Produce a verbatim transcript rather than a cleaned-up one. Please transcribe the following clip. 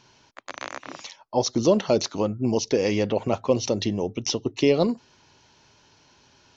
Aus Gesundheitsgründen musste er jedoch nach Konstantinopel zurückkehren.